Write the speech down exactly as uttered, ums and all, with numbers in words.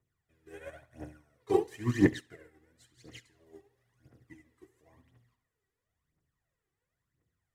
the uh, cold fusion experiments, which are still uh, being performed.